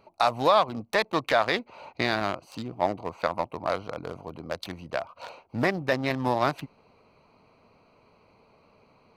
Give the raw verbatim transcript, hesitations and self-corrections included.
avoir une tête au carré et ainsi rendre fervent hommage à l'œuvre de Mathieu Vidard. Même Daniel Morin fit